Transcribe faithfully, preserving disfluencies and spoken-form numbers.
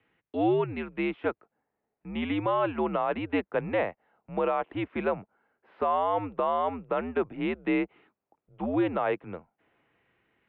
ओह् निर्देशक नीलिमा लोनारी दे कन्नै मराठी फिल्म साम दाम दंड भेद दे दुए नायक न।